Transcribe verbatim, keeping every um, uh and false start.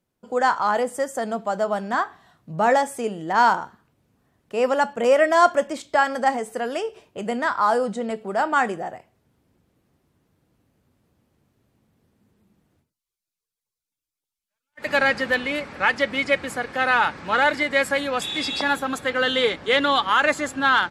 ಕೂಡ R S S ಅನ್ನೋ ಪದವನ್ನ ಬಳಸಿಲ್ಲ. ಕೇವಲ ಪ್ರೇರಣಾ ಪ್ರತಿಷ್ಠಾನದ ಹೆಸರಲ್ಲಿ ಇದನ್ನ ಆಯೋಜನೆ ಕೂಡ ಮಾಡಿದ್ದಾರೆ. ಕರ್ನಾಟಕ ರಾಜ್ಯದಲ್ಲಿ ರಾಜ್ಯ ಬಿಜೆಪಿ ಸರ್ಕಾರ ಮೊರಾರ್ಜಿ ದೇಸಾಯಿ ವಸತಿ ಶಿಕ್ಷಣ ಸಂಸ್ಥೆಗಳಲ್ಲಿ ಏನು ಆರ್ ಎಸ್ ಎಸ್ ನ